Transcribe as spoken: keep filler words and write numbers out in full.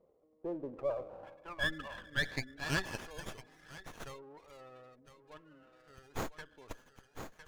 building club. No, on making nice, also nice. So um, one uh, step was